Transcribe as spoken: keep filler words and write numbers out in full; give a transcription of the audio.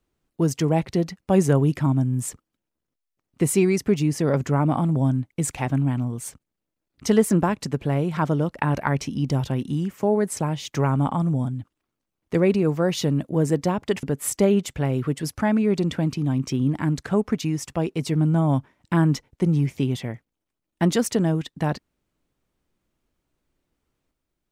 was directed by Zoe Commons. The series producer of Drama on One is Kevin Reynolds. To listen back to the play, have a look at rte.ie forward slash drama on one. The radio version was adapted from a stage play which was premiered in twenty nineteen and co-produced by Idir Mná and the New Theatre. And just to note that